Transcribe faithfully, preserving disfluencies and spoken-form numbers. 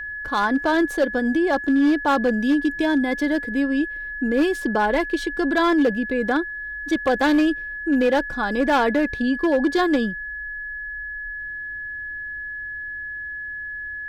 खान पान सरबंधी अपनियें पाबंदियें गी ध्यानै च रखदे होई में इस बारै किश घबरान लगी पेदा आं जे पता नेईं मेरा खाने दा आर्डर ठीक होग जां नेईं।